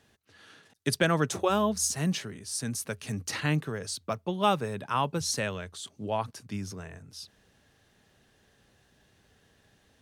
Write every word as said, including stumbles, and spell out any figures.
It's been over twelve centuries since the cantankerous but beloved Alba Salix walked these lands.